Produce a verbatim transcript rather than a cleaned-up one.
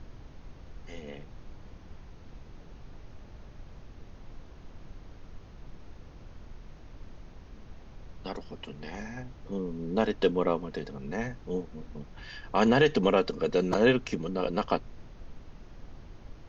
えー、なるほどね。うん、慣れてもらうまでだね。うんうんうん。あ、慣れてもらうとか、だ慣れる気もな、なかっ